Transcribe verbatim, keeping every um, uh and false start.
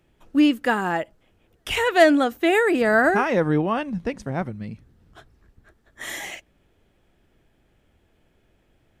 We've got Kevin LaFerrier. Hi, everyone. Thanks for having me.